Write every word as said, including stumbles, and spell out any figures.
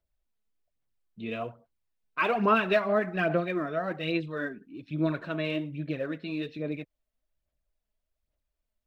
You know, I don't mind. There are now. Don't get me wrong. There are days where if you want to come in, you get everything that you got to get.